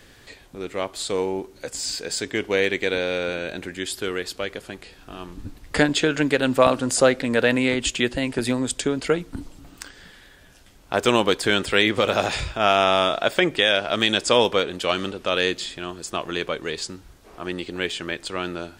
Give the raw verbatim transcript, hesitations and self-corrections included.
with a drop. So it's it's a good way to get uh, introduced to a race bike, I think. Um, Can children get involved in cycling at any age, do you think, as young as two and three? I don't know about two and three, but uh, uh, I think, yeah, I mean, it's all about enjoyment at that age. You know, it's not really about racing. I mean, you can race your mates around the